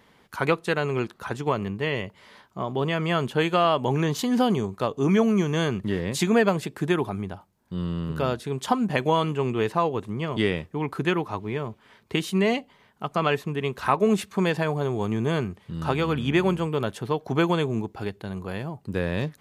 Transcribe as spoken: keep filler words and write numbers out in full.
가격제라는 걸 가지고 왔는데 어, 뭐냐면 저희가 먹는 신선유, 그러니까 음용유는 예. 지금의 방식 그대로 갑니다. 음. 그러니까 지금 천백 원 정도에 사오거든요. 예. 이걸 그대로 가고요. 대신에 아까 말씀드린 가공식품에 사용하는 원유는 음. 가격을 이백 원 정도 낮춰서 구백 원에 공급하겠다는 거예요. 네.